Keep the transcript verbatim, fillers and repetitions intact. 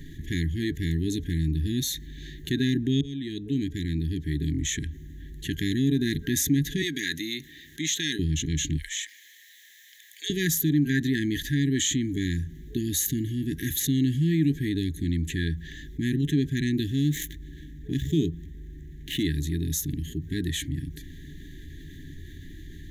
پرهای پرواز پرنده هاست که در بال یا دم پرنده ها پیدا میشه که قراره در قسمت های بعدی بیشتر باهاش آشنا بشیم. ما قصد داریم قدری عمیق‌تر بشیم و داستان‌ها و افسانه‌هایی رو پیدا کنیم که مربوط به پرنده هاست و خب کی از یه داستان خوب بدش میاد؟